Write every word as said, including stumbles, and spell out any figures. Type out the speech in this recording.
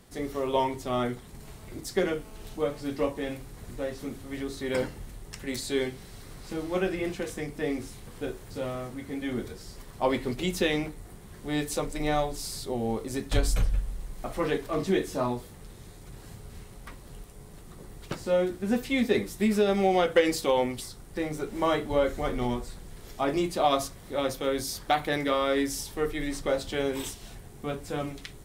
For a long time. It's going to work as a drop-in replacement for Visual Studio pretty soon. So what are the interesting things that uh, we can do with this? Are we competing with something else, or is it just a project unto itself? So there's a few things. These are more my brainstorms, things that might work, might not. I need to ask, I suppose, back-end guys for a few of these questions, but um,